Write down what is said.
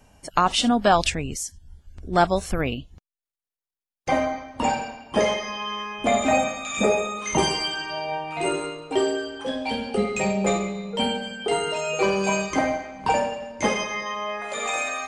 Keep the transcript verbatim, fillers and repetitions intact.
Optional bell trees. Level three.